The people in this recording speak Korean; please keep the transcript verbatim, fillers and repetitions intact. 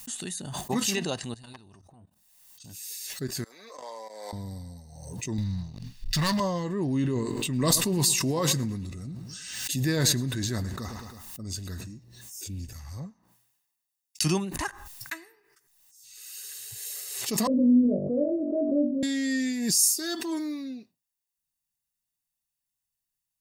수도 있어요. 그렇죠. 워킹데드 같은 거 생각해도 그렇고. 네. 하여튼 어, 좀 드라마를 오히려 좀 라스트 오브 어스 좋아하시는 분들은 기대하시면 되지 않을까 하는 생각이 듭니다. 두둠탁. 자, 다음은 세븐